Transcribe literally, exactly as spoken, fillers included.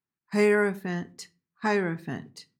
Hierophant, Hierophant.